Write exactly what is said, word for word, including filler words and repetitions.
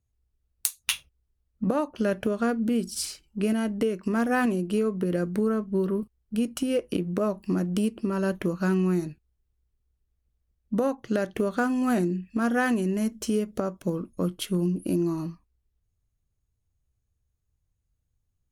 Bok latuke abic gin adek ma rangigi obedo aburu aburu gitye i bok madit ma latuke angwen. Bok latuke angwen ma rangine tye papul ocung i ngom.